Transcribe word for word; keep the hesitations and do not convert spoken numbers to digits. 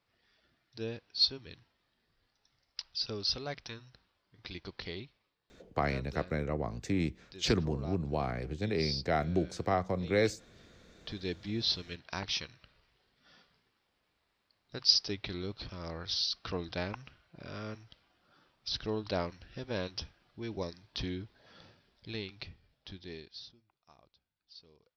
the zoom in so selecting and click OK ไปนะครับในระหว่างที่ชุลมุนวุ่นวายเพราะฉะนั้นเองการบุกสภาคอนเกรส to debut zoom in action let's take a look or scroll down and scroll down event we want to link to the zoom out so